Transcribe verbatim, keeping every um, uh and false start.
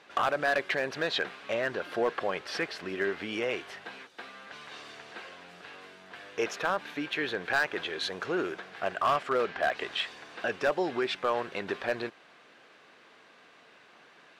automatic transmission, and a four point six liter V eight. Its top features and packages include an off-road package, a double wishbone independent